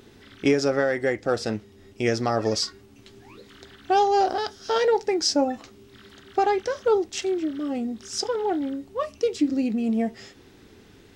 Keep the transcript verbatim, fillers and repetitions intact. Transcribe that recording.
He is a very great person. He is marvelous. Well, uh, I don't think so. But I thought it'll change your mind. So I'm wondering, why did you lead me in here?